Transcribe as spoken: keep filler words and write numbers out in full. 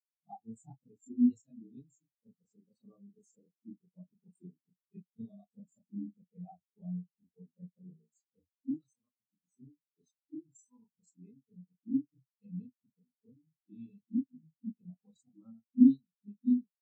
a pensar que definir esa violencia representa solamente ser justo cuatro por ciento de toda la fuerza pública que ha actuado en contra de esta violencia. Es una sola constitución, es un solo presidente de la República electo por el pueblo y legítimo, y que la Fuerza Armada tiene, tiene